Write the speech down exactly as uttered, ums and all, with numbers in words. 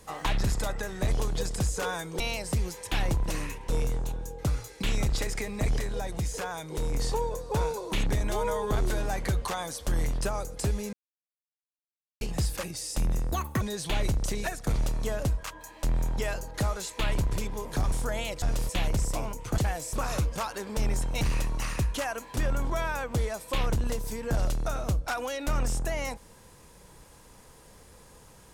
I just start the label just to sign me. Hands, he was tight then. Yeah. Me and Chase connected like we Siamese. Uh, we been on a run, feel like a crime spree. Talk to me. His face, seen it on his white tee. Let's go. Yeah, yeah. Call the Sprite people, call the French. On the price, pop them in his hand. Caterpillar Rari, I fought to lift it up. Uh, I went on the stand.